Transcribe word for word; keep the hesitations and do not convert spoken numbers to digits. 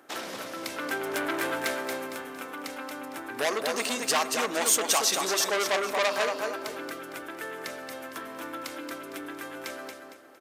বলো তো দেখি, জাতীয় মৎস্য চাষী দিবস কবে পালন করা হয়?